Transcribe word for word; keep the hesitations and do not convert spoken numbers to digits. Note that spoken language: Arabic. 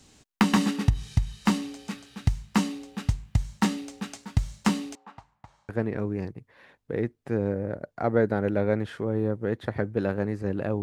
اغاني قوي يعني. بقيت آه، ابعد عن الاغاني شويه، بقيتش احب الاغاني زي الاول.